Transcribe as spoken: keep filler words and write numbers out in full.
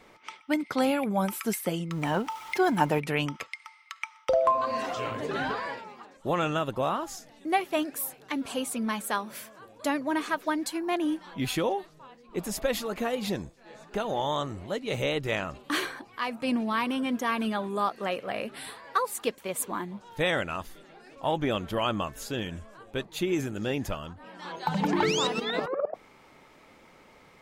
when Claire wants to say no to another drink. Want another glass? No thanks, I'm pacing myself. Don't want to have one too many. You sure? It's a special occasion. Go on, let your hair down. I've been whining and dining a lot lately. I'll skip this one. Fair enough. I'll be on dry month soon, but cheers in the meantime.